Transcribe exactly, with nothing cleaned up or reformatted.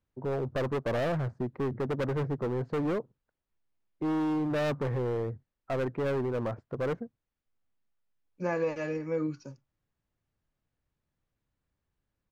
Tengo un par preparadas, así que ¿qué te parece si comienzo yo? Y nada, pues eh, a ver quién adivina más, ¿te parece? Dale, dale, me gusta.